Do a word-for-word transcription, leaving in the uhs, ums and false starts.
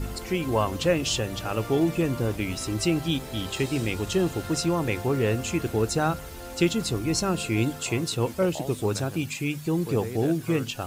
Street 网站审查了国务院的旅行建议，以确定美国政府不希望美国人去的国家。截至九月下旬，全球二十个国家地区拥有国务院场